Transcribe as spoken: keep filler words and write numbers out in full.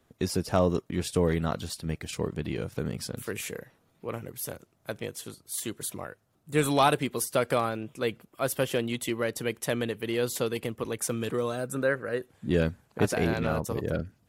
is to tell the, your story, not just to make a short video, if that makes sense. For sure. one hundred percent. I think it's super smart. There's a lot of people stuck on, like, especially on YouTube, right, to make ten minute videos so they can put, like, some mid-roll ads in there, right? Yeah. It's eight now, but yeah.